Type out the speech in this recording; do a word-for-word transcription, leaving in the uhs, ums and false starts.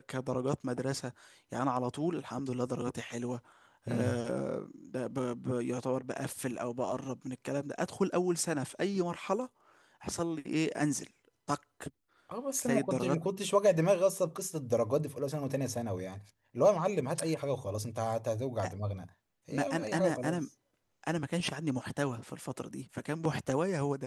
كدرجات مدرسة، يعني أنا على طول الحمد لله درجاتي حلوة. امم. آه، ب- ب- ب- يعتبر بقفل أو بقرب من الكلام ده، أدخل أول سنة في أي مرحلة يحصل لي إيه، أنزل طك، اه بس انا ما تلاقي كنتش ما الدرجات. كنتش واجع دماغي اصلا بقصه الدرجات دي في اولى ثانوي وثانيه ثانوي يعني. اللي هو يا معلم هات اي حاجه وخلاص، انت هت- هتوجع دماغنا. ما هي أنا اي حاجه أنا أنا وخلاص. أنا ما كانش عندي محتوى في الفترة دي، فكان محتوايا هو